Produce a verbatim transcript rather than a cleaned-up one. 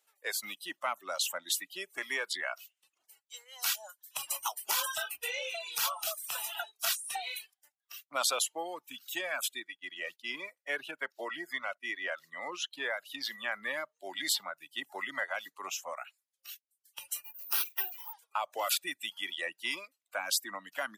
εθνική παύλα ασφαλιστική τελεία τζι άρ. Να σας πω ότι και αυτή την Κυριακή έρχεται πολύ δυνατή η Real News και αρχίζει μια νέα πολύ σημαντική, πολύ μεγάλη προσφορά. Από αυτή την Κυριακή τα αστυνομικά μητρώα